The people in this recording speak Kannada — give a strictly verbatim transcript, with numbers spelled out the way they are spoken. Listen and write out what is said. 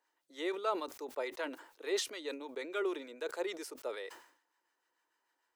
ಯೇವ್ಲಾ ಮತ್ತು ಪೈಠಣ್ ರೇಷ್ಮೆಯನ್ನು ಬೆಂಗಳೂರಿನಿಂದ ಖರೀದಿಸುತ್ತವೆ.